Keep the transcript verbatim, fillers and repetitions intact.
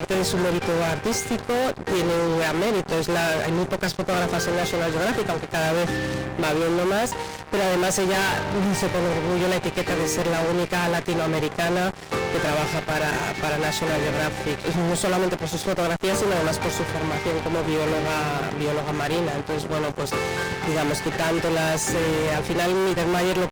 en su mérito artístico, tiene un gran mérito. Es la, hay muy pocas fotógrafas en National Geographic, aunque cada vez va habiendo más, pero además ella dice con orgullo la etiqueta de ser la única latinoamericana que trabaja para, para National Geographic, no solamente por sus fotografías, sino además por su formación como bióloga, bióloga marina. Entonces, bueno, pues digamos que tanto las, eh, al final Mittermeier lo